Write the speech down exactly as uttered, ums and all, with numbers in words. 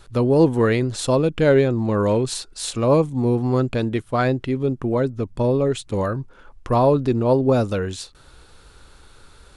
The wolverine, solitary and morose, slow of movement and defiant even toward the polar storm, prowled in all weathers.